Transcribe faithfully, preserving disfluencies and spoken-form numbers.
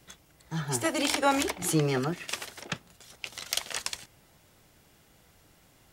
Ajá. ¿Está dirigido a mí? Sí, mi amor.